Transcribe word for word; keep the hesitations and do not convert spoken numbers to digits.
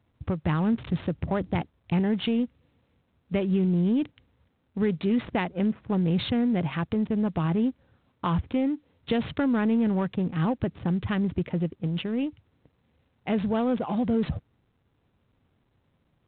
for balance to support that energy that you need, reduce that inflammation that happens in the body, often just from running and working out, but sometimes because of injury, as well as all those